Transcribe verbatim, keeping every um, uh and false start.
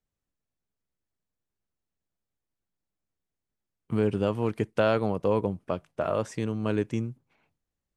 ¿Verdad? Porque estaba como todo compactado así en un maletín.